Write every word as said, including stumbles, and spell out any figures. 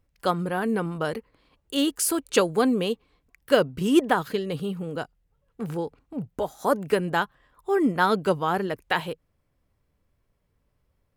کمرہ نمبر ایک سو چون میں کبھی داخل نہیں ہوں گا۔ وہ بہت گندا اور ناگوار لگتا ہے۔